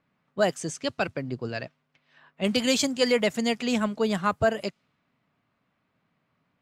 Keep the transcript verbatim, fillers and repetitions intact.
वो एक्सिस के परपेंडिकुलर है। इंटीग्रेशन के लिए डेफिनेटली हमको यहाँ पर एक